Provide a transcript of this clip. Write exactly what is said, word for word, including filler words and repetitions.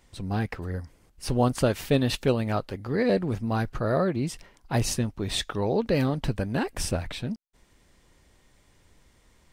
So my career. So once I've finished filling out the grid with my priorities, I simply scroll down to the next section